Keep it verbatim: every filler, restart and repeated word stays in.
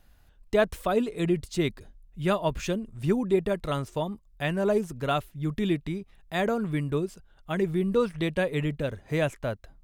त्यात file edit check ह्या option view data transform analyse graph utility add on Windows आणि Windows data editor हे असतात.